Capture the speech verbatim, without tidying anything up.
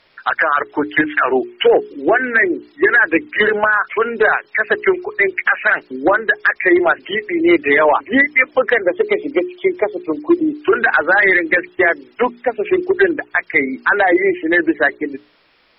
akan harkokin tsaro. To wannan yana da girma tunda kasafin kuɗin ƙasan wanda aka yi ma gibi ne da yawa. Giɓiɓɓukan da suka shiga cikin kasafin kuɗi tunda a zahirin gaskiya duk kasafin kuɗin da aka yi ana yin shi ne bisa